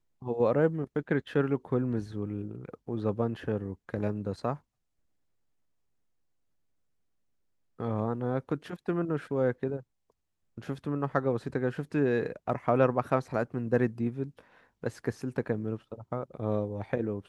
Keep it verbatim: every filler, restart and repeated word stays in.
هو قريب من فكرة شيرلوك هولمز وال... وذا بانشر والكلام ده، صح؟ اه، انا كنت شفت منه شوية كده. كنت شفت منه حاجة بسيطة كده، شفت حوالي اربع خمس حلقات من دار الديفل، بس كسلت اكمله بصراحة. اه، هو حلو